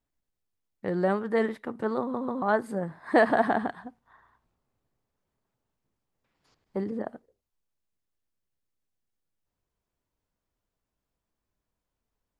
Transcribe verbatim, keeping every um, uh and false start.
Eu lembro dele de cabelo rosa. Ele,